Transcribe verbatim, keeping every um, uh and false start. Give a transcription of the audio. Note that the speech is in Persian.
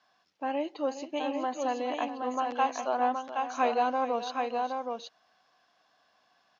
برای توصیف این مسئله اکنون من قصد دارم کایلا را روشن